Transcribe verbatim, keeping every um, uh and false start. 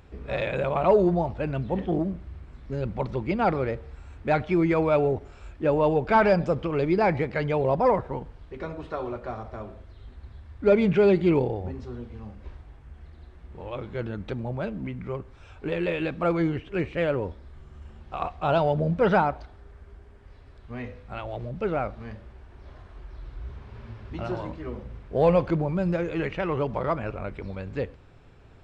eh, demanau humo fent en porto un, en porto quin arbre. Bé, aquí ja ho heu, ja ho heu cara en tot l'evitatge, que hi ha la paloso. E can costau la cara tau? La vinzo de quilo. Vinzo de quilo. Que en aquest moment, vinzo, le, le, le preu le zero. Aneu amb un pesat. Aneu amb un pesat. Vinzo de quilo. O en aquell moment, le zero s'ho paga més en aquell moment.